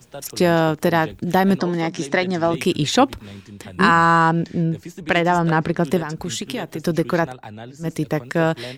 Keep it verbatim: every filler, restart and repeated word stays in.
teda dajme tomu nejaký stredne veľký e-shop a predávam napríklad tie vankušiky a tieto dekoratívne mety, tak